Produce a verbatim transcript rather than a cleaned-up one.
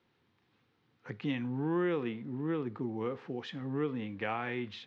Again, really, really good workforce, you know, really engaged.